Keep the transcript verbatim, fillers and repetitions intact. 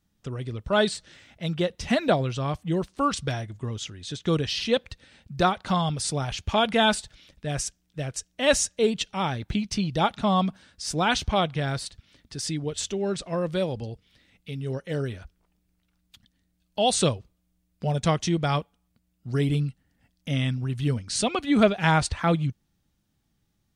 the regular price and get ten dollars off your first bag of groceries. Just go to shipt.com slash podcast. That's that's S-H-I-P-T dot com slash podcast to see what stores are available in your area. Also, want to talk to you about rating and reviewing. Some of you have asked how you